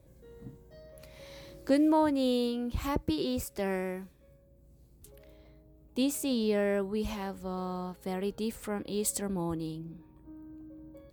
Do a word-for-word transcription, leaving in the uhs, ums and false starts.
Good morning, happy Easter. This year we have a very different Easter morning.